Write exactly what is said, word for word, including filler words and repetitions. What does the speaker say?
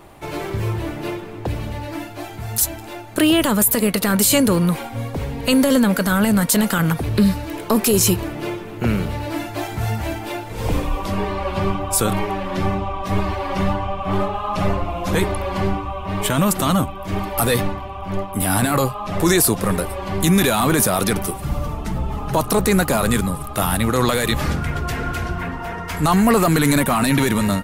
പ്രിയയുടെ അവസ്ഥ കേട്ടിട്ട് അതിശയം തോന്നുന്നു. എന്തായാലും നമുക്ക് നാളെ ഒന്ന് അച്ഛനെ കാണണം. ഓക്കെ ചേച്ചി. സർ ഷാനോസ് താനോ? അതെ ഞാനാടോ, പുതിയ സൂപ്രണ്ട്. ഇന്ന് രാവിലെ ചാർജ് എടുത്തു. പത്രത്തിൽ നിന്നൊക്കെ അറിഞ്ഞിരുന്നു താനിവിടെ ഉള്ള കാര്യം. നമ്മൾ തമ്മിൽ ഇങ്ങനെ കാണേണ്ടി വരുമെന്ന്